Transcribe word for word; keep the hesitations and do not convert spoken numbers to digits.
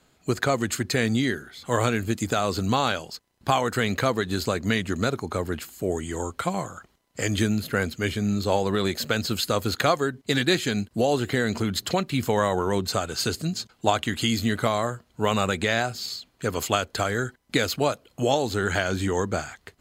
With coverage for ten years or one hundred fifty thousand miles, powertrain coverage is like major medical coverage for your car. Engines, transmissions, all the really expensive stuff is covered. In addition, Walser Care includes twenty-four hour roadside assistance. Lock your keys in your car, run out of gas, you have a flat tire. Guess what? Walser has your back.